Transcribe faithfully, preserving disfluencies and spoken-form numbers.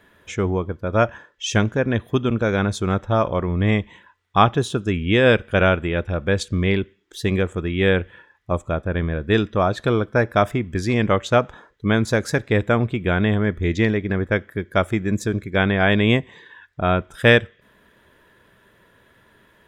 Show हुआ करता था, शंकर ने खुद उनका गाना सुना था और उन्हें आर्टिस्ट ऑफ द ईयर करार दिया था, best male singer for the year of गाता रहे मेरा दिल। तो आजकल लगता है काफ़ी बिजी हैं डॉक्टर साहब, तो मैं उनसे अक्सर कहता हूं कि गाने हमें भेजें, लेकिन अभी तक काफ़ी दिन से उनके गाने आए नहीं हैं। खैर,